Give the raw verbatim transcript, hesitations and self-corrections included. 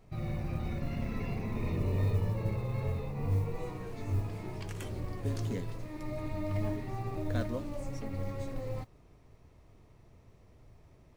Perché? Carlo?